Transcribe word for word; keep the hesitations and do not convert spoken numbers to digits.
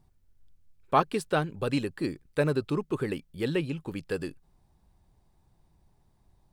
பாகிஸ்தான் பதிலுக்கு தனது துருப்புகளை எல்லையில் குவித்தது.